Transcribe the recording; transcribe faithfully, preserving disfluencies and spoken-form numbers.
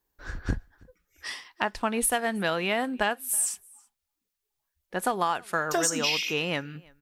At twenty-seven million, that's that's a lot for a really old game.